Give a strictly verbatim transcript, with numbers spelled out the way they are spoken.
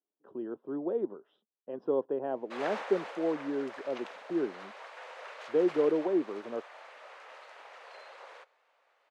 clear through waivers. And so if they have less than four years of experience, they go to waivers and are